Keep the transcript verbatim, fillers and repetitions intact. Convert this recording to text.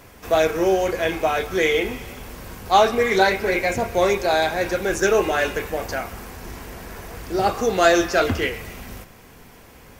by road and by plane. आज मेरी life में एक ऐसा पॉइंट आया है जब मैं जीरो माइल तक पहुंचा, लाखों माइल चल के